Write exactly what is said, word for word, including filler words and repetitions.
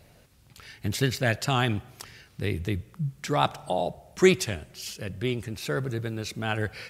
And since that time, they, they dropped all pretense at being conservative in this matter.